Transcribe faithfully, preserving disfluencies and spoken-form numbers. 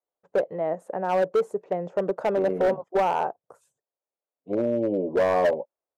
fitness and our disciplines from becoming mm. a form of works? Oh, wow.